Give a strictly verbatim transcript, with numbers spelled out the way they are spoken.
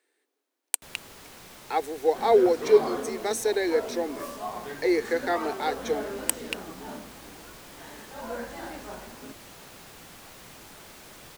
Avuvɔ awɔ tso ŋdi va se ɖe ɣetrɔme eye xexea me atsɔ.